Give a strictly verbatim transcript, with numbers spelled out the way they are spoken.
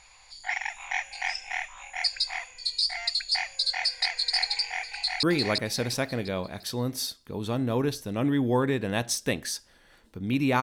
Three, like I said a second ago, excellence goes unnoticed and unrewarded, and that stinks. But mediocrity